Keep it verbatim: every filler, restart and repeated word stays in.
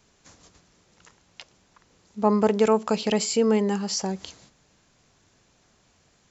бомбардировка хиросимы и нагасаки